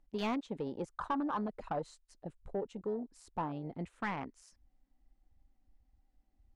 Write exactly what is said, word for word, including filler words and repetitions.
The anchovy is common on the coasts of Portugal, Spain, and France.